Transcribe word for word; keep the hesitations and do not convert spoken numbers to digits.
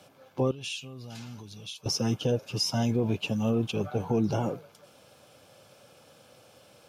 بارش را زمین گذاشت و سعی کرد که سنگ را به کنار جاده هل دهد.